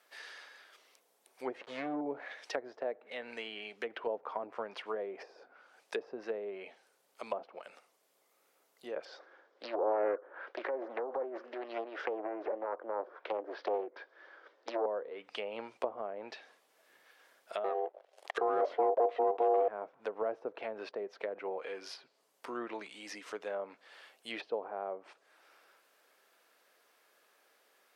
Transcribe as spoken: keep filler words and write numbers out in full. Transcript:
with you, Texas Tech, in the Big twelve conference race, this is a a must-win. Yes. You are, because nobody's doing you any favors and knocking off Kansas State. You are a game behind. Um, the rest of Kansas State's schedule is brutally easy for them. You still have